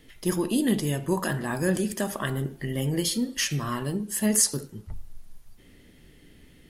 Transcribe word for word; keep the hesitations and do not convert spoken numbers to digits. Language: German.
Die Ruine der Burganlage liegt auf einem länglichen, schmalen Felsrücken.